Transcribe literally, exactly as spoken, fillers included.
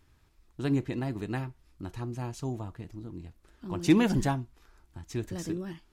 doanh nghiệp hiện nay của Việt Nam là tham gia sâu vào cái hệ thống doanh nghiệp, còn chín mươi phần trăm là chưa thực là sự